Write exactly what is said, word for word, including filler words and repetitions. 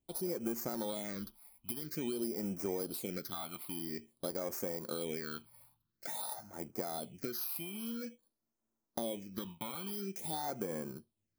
Watching it this time around, getting to really enjoy the cinematography, like I was saying earlier, oh my god, the scene of the burning cabin